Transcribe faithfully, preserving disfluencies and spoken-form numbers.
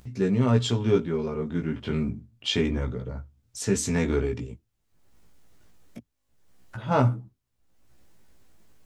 kilitleniyor, açılıyor diyorlar o gürültünün şeyine göre. Sesine göre diyeyim. Ha,